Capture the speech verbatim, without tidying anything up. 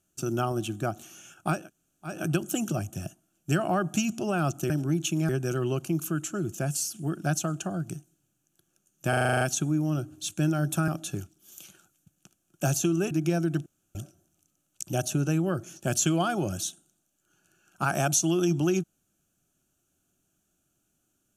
to the knowledge of God. I, I, I don't think like that. There are people out there reaching out there that are looking for truth. That's where, that's our target. That's who we want to spend our time out to. That's who lived together to pray. That's who they were. That's who I was. I absolutely believe